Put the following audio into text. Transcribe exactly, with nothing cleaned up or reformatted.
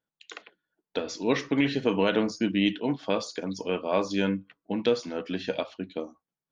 Das ursprüngliche Verbreitungsgebiet umfasst ganz Eurasien und das nördliche Afrika.